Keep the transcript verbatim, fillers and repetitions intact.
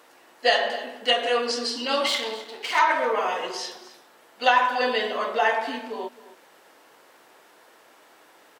that, that there was this notion to categorize black women or black people